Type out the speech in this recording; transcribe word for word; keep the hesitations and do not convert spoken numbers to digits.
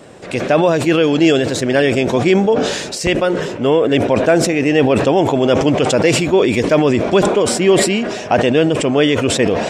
Que estamos aquí reunidos en este seminario aquí en Coquimbo, sepan, ¿no?, la importancia que tiene Puerto Montt como un punto estratégico y que estamos dispuestos sí o sí a tener nuestro muelle crucero.